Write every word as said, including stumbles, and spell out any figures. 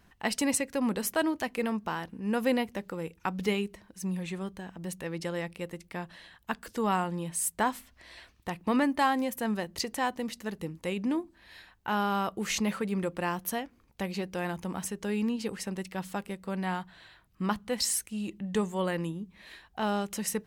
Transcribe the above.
A ještě než se k tomu dostanu, tak jenom pár novinek, takovej update z mýho života, abyste viděli, jak je teďka aktuálně stav. Tak momentálně jsem ve třicátém čtvrtém týdnu, a už nechodím do práce, takže to je na tom asi to jiný, že už jsem teďka fakt jako na mateřský dovolený, uh, což si